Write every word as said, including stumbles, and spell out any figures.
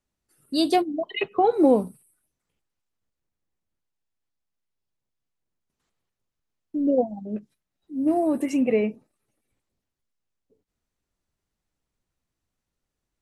Y ella muere ¿cómo? No, no, te sin creer.